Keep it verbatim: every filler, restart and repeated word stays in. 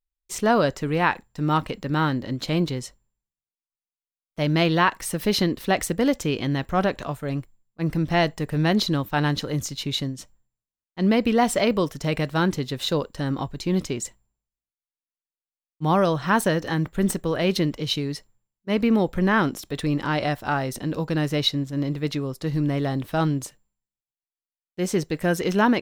slower to react to market demand and changes. They may lack sufficient flexibility in their product offering when compared to conventional financial institutions, and may be less able to take advantage of short-term opportunities. Moral hazard and principal agent issues may be more pronounced between I F Is and organizations and individuals to whom they lend funds. This is because Islamic